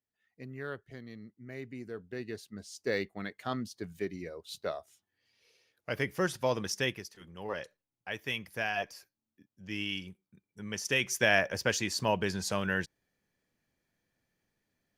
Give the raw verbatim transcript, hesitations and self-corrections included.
in your opinion, may be their biggest mistake when it comes to video stuff? I think, first of all, the mistake is to ignore it. I think that the, the mistakes that especially small business owners